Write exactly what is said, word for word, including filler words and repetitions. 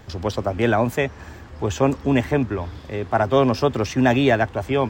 Por supuesto también la ONCE pues son un ejemplo eh, para todos nosotros y una guía de actuación.